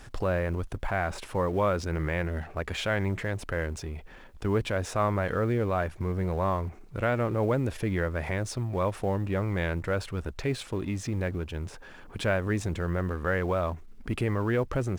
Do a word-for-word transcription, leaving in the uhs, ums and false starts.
play and with the past, for it was, in a manner, like a shining transparency, through which I saw my earlier life moving along, that I don't know when the figure of a handsome, well-formed young man dressed with a tasteful, easy negligence, which I have reason to remember very well, became a real presence